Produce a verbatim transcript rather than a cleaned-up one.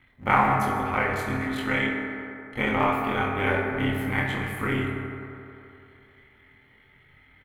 balance with the highest interest rate, pay it off, get out of debt, be financially free.